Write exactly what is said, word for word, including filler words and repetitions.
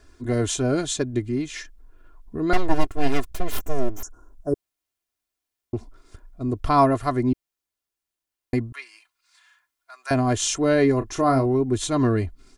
"Go, sir," said De Guiche. "Remember that we have two steeds, and the power of having you may be, and then I swear your trial will be summary.